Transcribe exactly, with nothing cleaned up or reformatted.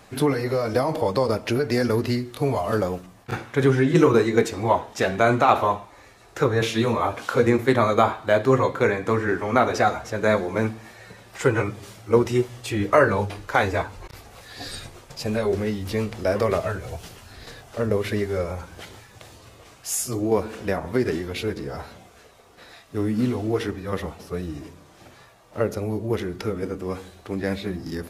做了一个两跑道的折叠楼梯通往二楼。这就是一楼的一个情况，简单大方，特别实用啊！客厅非常的大，来多少客人都是容纳得下的。现在我们顺着楼梯去二楼看一下。现在我们已经来到了二楼，二楼是一个四卧两卫的一个设计啊。由于一楼卧室比较少，所以二层卧室特别的多，中间是以